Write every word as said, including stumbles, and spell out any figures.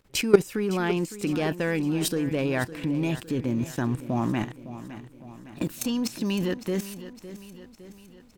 two or three lines together, and usually they are connected in some format. It seems to me that this